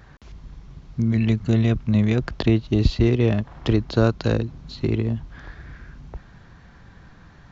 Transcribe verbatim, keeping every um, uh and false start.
великолепный век третья серия тридцатая серия